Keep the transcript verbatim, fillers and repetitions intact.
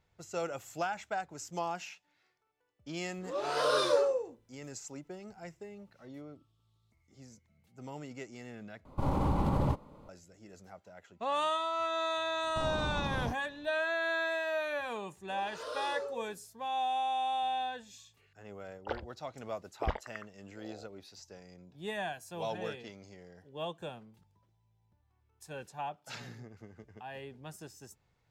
Episode of Flashback with Smosh. Ian, uh, Ian is sleeping, I think. Are you? He's the moment you get Ian in a neck, is that he doesn't have to actually. Oh, hello, Flashback with Smosh. Anyway, we're, we're talking about the top ten injuries that we've sustained. Yeah, so while hey, working here. Welcome to the top ten. I must have sustained